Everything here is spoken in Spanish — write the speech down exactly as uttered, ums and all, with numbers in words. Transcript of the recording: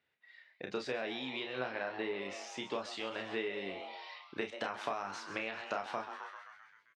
Entonces ahí vienen las grandes situaciones de, de estafas, mega estafas